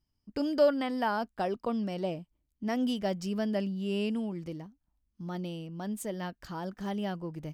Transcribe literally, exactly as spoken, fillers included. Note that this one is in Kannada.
ಕುಟುಂಬ್ದೋರ್ನೆಲ್ಲ ಕಳ್ಕೊಂಡ್ಮೇಲೆ ನಂಗೀಗ ಜೀವನ್ದಲ್ಲಿ ಏನೂ ಉಳ್ದಿಲ್ಲ. ಮನೆ, ಮನ್ಸೆಲ್ಲ ಖಾಲಿ ಖಾಲಿ ಆಗೋಗಿದೆ.